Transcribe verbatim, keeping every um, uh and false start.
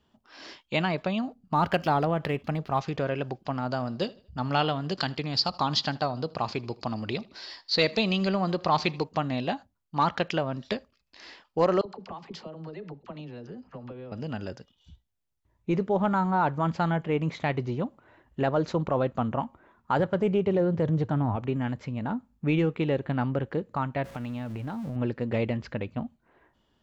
ஏன்னா எப்பயும் மார்க்கெட்டில் அளவாக ட்ரேட் பண்ணி ப்ராஃபிட் வரையில் புக் பண்ணால் தான் வந்து நம்மளால் வந்து கண்டினியூஸாக கான்ஸ்டண்ட்டாக வந்து ப்ராஃபிட் புக் பண்ண முடியும். ஸோ எப்பயும் நீங்களும் வந்து ப்ராஃபிட் புக் பண்ணல மார்க்கெட்டில் வந்துட்டு ஓரளவுக்கு ப்ராஃபிட்ஸ் வரும்போதே புக் பண்ணிடுறது ரொம்பவே வந்து நல்லது. இது போக நாங்கள் அட்வான்ஸான ட்ரேடிங் ஸ்ட்ராட்டஜியும் லெவல்ஸும் ப்ரொவைட் பண்ணுறோம். அதை பற்றி டீட்டெயில் எதுவும் தெரிஞ்சுக்கணும் அப்படின்னு நினச்சிங்கன்னா வீடியோ கீழே இருக்க நம்பருக்கு கான்டாக்ட் பண்ணிங்க அப்படின்னா உங்களுக்கு கைடன்ஸ் கிடைக்கும்.